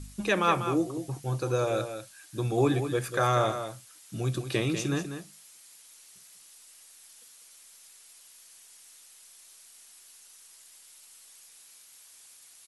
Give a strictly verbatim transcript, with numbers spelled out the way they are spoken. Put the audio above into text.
queimar a boca por conta da, do molho, que vai ficar muito quente, né?